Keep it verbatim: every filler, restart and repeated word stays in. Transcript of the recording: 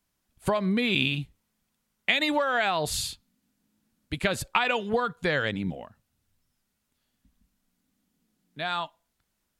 from me anywhere else because I don't work there anymore. Now,